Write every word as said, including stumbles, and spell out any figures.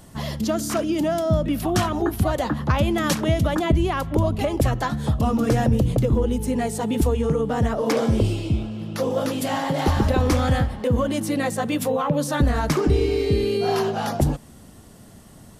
Just so you know, before I move further, I ain't a way gonna di akbo kenkata. Oh Miami, the holy thing I sabi for Yoruba na oh me, oh me dada. Don't wanna, the holy thing I sabi for Awusana kudi.